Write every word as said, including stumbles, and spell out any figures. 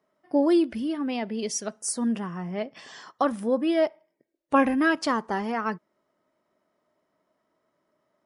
कोई भी हमें अभी इस वक्त सुन रहा है और वो भी पढ़ना चाहता है आगे